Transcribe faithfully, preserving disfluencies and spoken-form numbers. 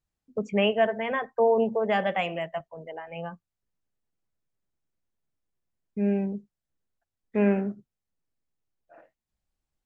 कुछ नहीं करते हैं ना तो उनको ज्यादा टाइम रहता है फोन चलाने का। हम्म। हम्म।